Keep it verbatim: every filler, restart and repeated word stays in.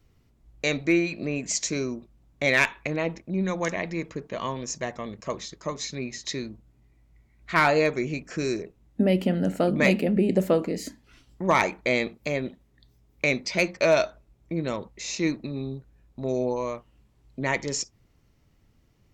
Embiid needs to, and I and I, you know what, I did put the onus back on the coach. The coach needs to, however he could, make him the fo- make, make Embiid the focus, right? And and and take up, you know, shooting more, not just